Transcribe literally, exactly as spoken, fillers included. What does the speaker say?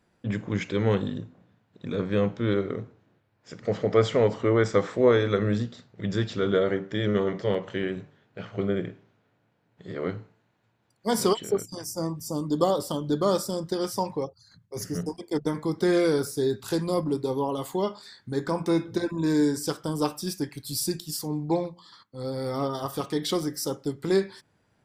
Du coup, justement, il, il avait un peu euh, cette confrontation entre ouais, sa foi et la musique, où il disait qu'il allait arrêter, mais en même temps, après, il reprenait. Et ouais, Ouais, c'est vrai donc, que ça, euh, c'est c'est un, c'est un débat, c'est un débat assez intéressant, quoi. Parce que c'est vrai que d'un côté, euh, c'est très noble d'avoir la foi, mais quand tu aimes les, certains artistes et que tu sais qu'ils sont bons euh, à, à faire quelque chose et que ça te plaît,